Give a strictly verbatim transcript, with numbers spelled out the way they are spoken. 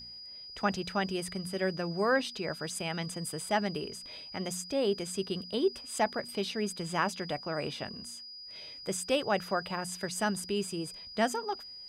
twenty twenty is considered the worst year for salmon since the seventies, and the state is seeking eight separate fisheries disaster declarations. The statewide forecast for some species doesn't look